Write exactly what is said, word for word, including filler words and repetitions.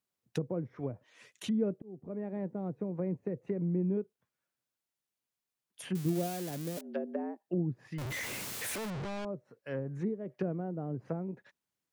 T'as pas le choix. Kyoto, première intention, vingt-septième minute. Tu dois la mettre dedans aussi. Fais une passe euh, directement dans le centre.